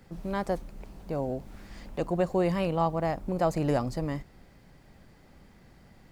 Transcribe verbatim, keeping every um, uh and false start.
น่าจะเดี๋ยวเดี๋ยวกูไปคุยให้อีกรอบก็ได้มึงจะเอาสีเหลืองใช่ไหม